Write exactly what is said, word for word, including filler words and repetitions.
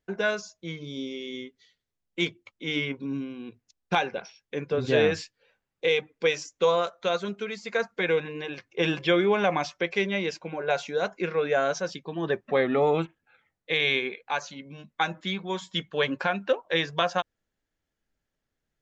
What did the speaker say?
Caldas y, y, y um, Caldas. Entonces, yeah. eh, pues toda, todas son turísticas, pero en el, el, yo vivo en la más pequeña y es como la ciudad y rodeadas así como de pueblos eh, así antiguos, tipo Encanto, es basado